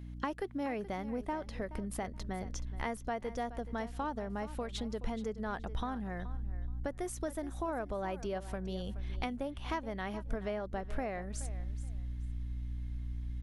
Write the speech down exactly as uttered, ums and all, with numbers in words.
I could marry then without her consentment, as by the death of my father my fortune depended not upon her. But this was an horrible idea for me, and thank heaven I have prevailed by prayers.